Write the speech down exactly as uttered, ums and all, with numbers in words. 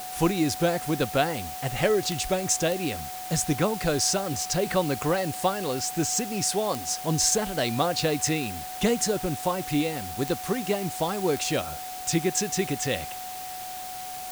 Footy is back with a bang at Heritage Bank Stadium as the Gold Coast Suns take on the grand finalists, the Sydney Swans, on Saturday, March eighteenth. Gates open five p m with a pre-game fireworks show. Tickets at Ticketek.